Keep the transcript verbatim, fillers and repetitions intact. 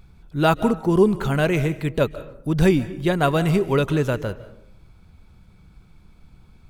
लाकूड कोरून खाणारे हे कीटक उधई या नावानेही ओळखले जातात.